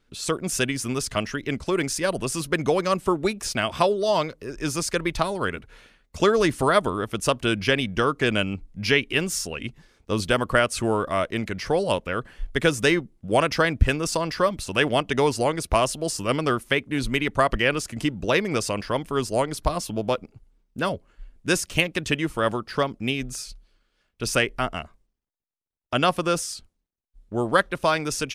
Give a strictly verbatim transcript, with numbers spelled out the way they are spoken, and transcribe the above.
certain cities in this country, including Seattle. This has been going on for weeks now. How long is this going to be tolerated? Clearly forever, if it's up to Jenny Durkan and Jay Inslee, those Democrats who are uh, in control out there, because they want to try and pin this on Trump. So they want to go as long as possible so them and their fake news media propagandists can keep blaming this on Trump for as long as possible. But no, this can't continue forever. Trump needs to say, uh-uh, enough of this. We're rectifying the situation.